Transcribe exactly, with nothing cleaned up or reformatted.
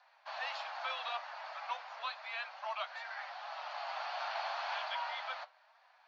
Patient build-up, but not quite the end product. And the keeper